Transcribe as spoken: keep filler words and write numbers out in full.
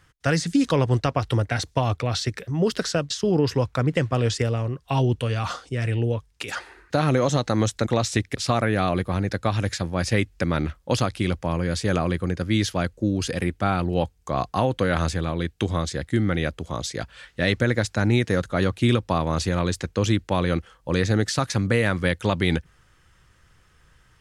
Tämä oli se viikonlopun tapahtuma, tämä Spa Classic. Muistaaksä suuruusluokkaa, miten paljon siellä on autoja ja eri luokkia? Tämähän oli osa tämmöistä Classic-sarjaa, olikohan niitä kahdeksan vai seitsemän osakilpailuja. Siellä oliko niitä viisi vai kuusi eri pääluokkaa. Autojahan siellä oli tuhansia, kymmeniä tuhansia. Ja ei pelkästään niitä, jotka jo kilpaa, vaan siellä oli sitten tosi paljon. Oli esimerkiksi Saksan B M W Clubin